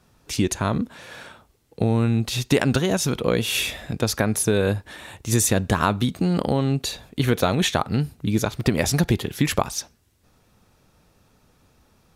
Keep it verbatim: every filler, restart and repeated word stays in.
haben. Und der Andreas wird euch das Ganze dieses Jahr darbieten und ich würde sagen, wir starten, wie gesagt, mit dem ersten Kapitel. Viel Spaß!